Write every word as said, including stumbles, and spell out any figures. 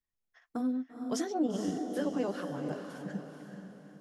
嗯，我相信你之后会有好玩的。